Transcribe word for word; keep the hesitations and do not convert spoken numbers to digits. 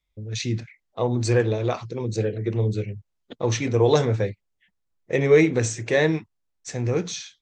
ولا شيدر او موتزاريلا، لا حطينا موتزاريلا، جبنه موتزاريلا او شيدر، والله ما فاكر. anyway بس كان سندوتش